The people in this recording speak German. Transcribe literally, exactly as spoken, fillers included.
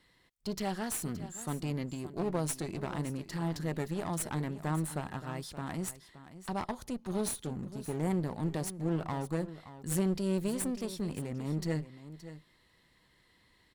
Die Terrassen, von denen die oberste über eine Metalltreppe wie aus einem Dampfer erreichbar ist, aber auch die Brüstung, die Gelände und das Bullauge sind die wesentlichen Elemente,